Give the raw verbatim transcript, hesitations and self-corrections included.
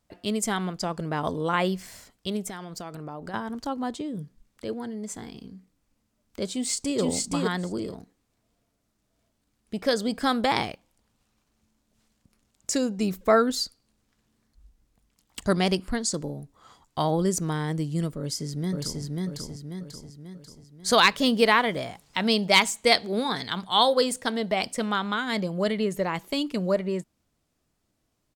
Anytime I'm talking about life, anytime I'm talking about God, I'm talking about you. They're one and the same. That you still, you still behind the wheel. Because we come back to the first Hermetic principle. All is mind, the universe is mental. Versus mental. Versus mental. Versus mental. So I can't get out of that. I mean, that's step one. I'm always coming back to my mind and what it is that I think and what it is